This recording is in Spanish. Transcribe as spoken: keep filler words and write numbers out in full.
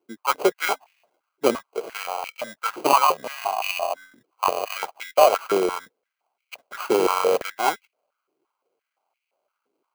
el coche, bueno, pues empezó a, a, a intentar ese, ese